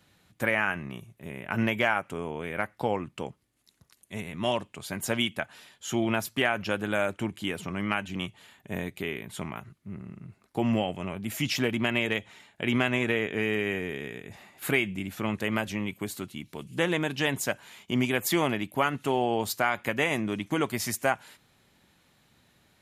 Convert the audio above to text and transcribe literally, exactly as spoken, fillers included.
tre anni, eh, annegato e raccolto, eh, morto senza vita su una spiaggia della Turchia. Sono immagini eh, che insomma mh, commuovono. È difficile rimanere, rimanere eh, freddi di fronte a immagini di questo tipo. Dell'emergenza immigrazione, di quanto sta accadendo, di quello che si sta